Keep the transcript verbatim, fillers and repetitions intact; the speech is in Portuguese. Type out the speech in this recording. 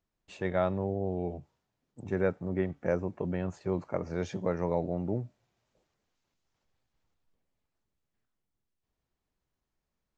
Chegar no. Direto no Game Pass, eu tô bem ansioso, cara. Você já chegou a jogar algum Doom?